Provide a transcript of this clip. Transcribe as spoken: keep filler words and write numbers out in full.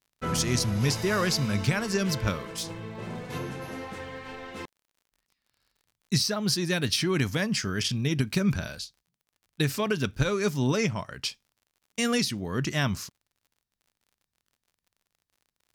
its mysterious mechanisms pose. Some say that true adventurers need a compass. They followed the pole of Leyhart. In this word, amph.